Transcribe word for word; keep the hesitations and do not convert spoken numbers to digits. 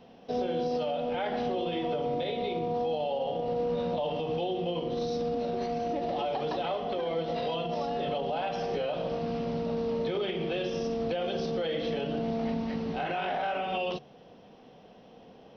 This is uh, actually the mating call of the bull moose. I was outdoors once in Alaska doing this demonstration, and I had a most